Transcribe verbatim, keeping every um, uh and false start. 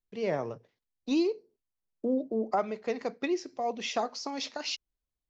ela. E o, o, a mecânica principal do Shaco são as caixinhas.